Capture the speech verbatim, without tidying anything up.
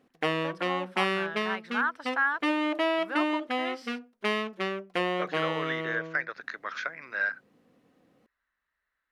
van Rijkswaterstaat. Welkom, Chris. Dankjewel, Liede. Fijn dat ik er mag zijn. Uh...